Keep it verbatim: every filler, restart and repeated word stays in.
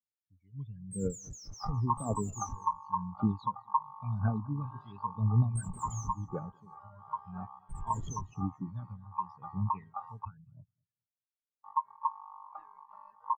我觉得目前的客户大多数都已经接受，当然还有一部分不接受，但是慢慢的就是不要做，然后抛售出去，那可能给谁？可能给收盘的。